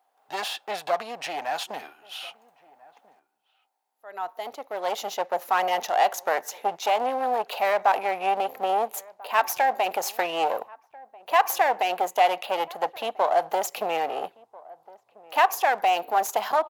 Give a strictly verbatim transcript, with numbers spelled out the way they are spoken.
This is W G N S News. For an authentic relationship with financial experts who genuinely care about your unique needs, Capstar Bank is for you. Capstar Bank is dedicated to the people of this community. Capstar Bank wants to help